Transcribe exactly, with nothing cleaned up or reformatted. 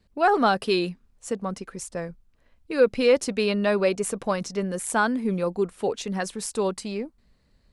"Well, Marquis," said Monte Cristo, "you appear to be in no way disappointed in the son whom your good fortune has restored to you."